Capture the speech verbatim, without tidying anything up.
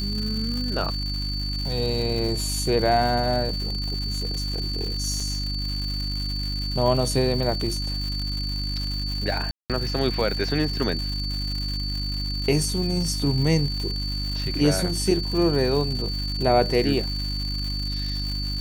No. Eh, será... De pronto quizás, tal vez... No, no sé, deme la pista. Ya, una pista muy fuerte, es un instrumento. Es un instrumento. Sí, claro. Y es un círculo redondo. La batería.